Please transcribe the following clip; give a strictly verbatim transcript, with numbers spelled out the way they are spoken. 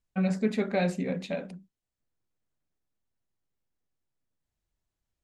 No escucho casi bachata.